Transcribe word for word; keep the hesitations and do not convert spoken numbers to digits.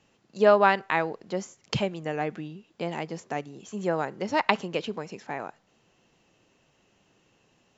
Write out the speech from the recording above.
year one I would just camp in the library then I just study since year one that's why I can get three point six five what